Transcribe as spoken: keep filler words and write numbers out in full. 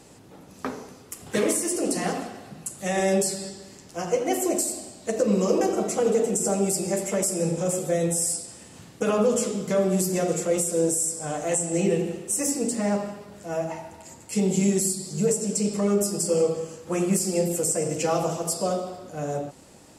There is System Tab, and uh, at Netflix, at the moment, I'm trying to get things done using ftracing and perf events, but I will go and use the other tracers uh, as needed. System Tab uh, can use U S D T probes, and so we're using it for, say, the Java hotspot. Uh,